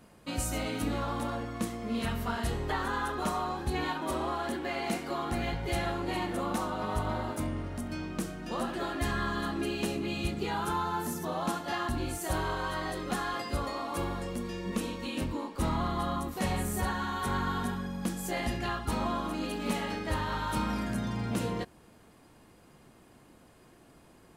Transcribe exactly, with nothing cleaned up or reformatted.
Mi Señor, me ha faltado mi amor, me comete un error. Perdóname, mi Dios, poda mi Salvador. Me digo confesar, cerca por mi verdad.